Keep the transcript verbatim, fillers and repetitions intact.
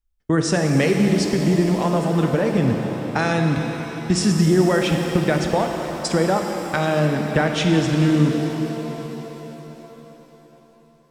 who are saying maybe this could be the new Anna van der Breggen. And this is the year where she took that spot straight up, and that she is the new